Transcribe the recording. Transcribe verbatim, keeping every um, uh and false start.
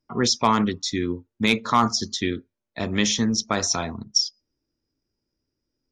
responded to may constitute admissions by silence.